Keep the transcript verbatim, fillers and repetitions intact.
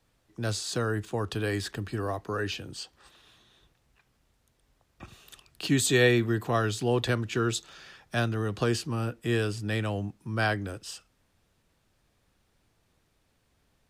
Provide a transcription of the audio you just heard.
necessary for today's computer operations. Q C A requires low temperatures, and the replacement is nanomagnets.